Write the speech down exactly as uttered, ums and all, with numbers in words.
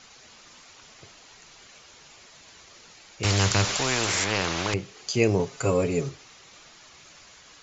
И на какую же мы тему говорим?